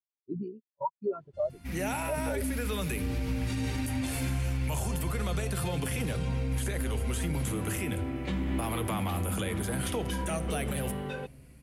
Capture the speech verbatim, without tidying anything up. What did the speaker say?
ఇది hockey ఆట కాదు. Ja, ik vind het wel een ding. Maar goed, we kunnen maar beter gewoon beginnen. Sterker nog, misschien moeten we beginnen waar we een paar maanden geleden zijn gestopt. Dat lijkt me heel...